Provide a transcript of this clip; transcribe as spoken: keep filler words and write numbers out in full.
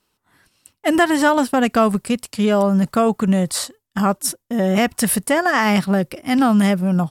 En dat is alles wat ik over Kitty Creole en de coconuts had, uh, heb te vertellen eigenlijk. En dan hebben we nog